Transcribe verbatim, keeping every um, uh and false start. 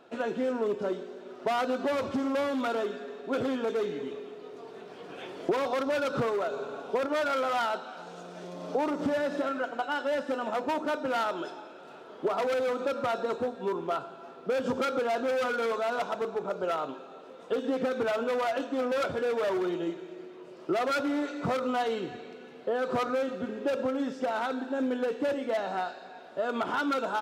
ciidankii luntay baadi goobkii loo maray wixii laga yidhi waa qormada koowaad qormada labaad urkeesan dhaqdhaqaaqeesana maxuu ka bilaabmay waxa weeye dad baad ku murma meeshu ka bilaabmay waa la ogaado xabad buu ka bilaabmay cidii ka bilaabna waa cidii loo xilay waa weynay labadii kornayl ee kornayl bidda booliiska ahaa midna militariga ahaa ee maxamed